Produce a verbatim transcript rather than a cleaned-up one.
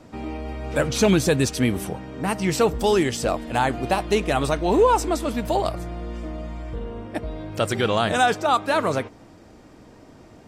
Someone said this to me before. Matthew, you're so full of yourself. And I, with that thinking, I was like, well, who else am I supposed to be full of? That's a good line. And I stopped after. I was like,